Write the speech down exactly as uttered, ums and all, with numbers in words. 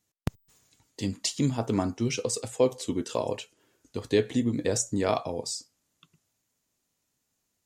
Dem Team hatte man durchaus Erfolg zugetraut, doch der blieb im ersten Jahr aus.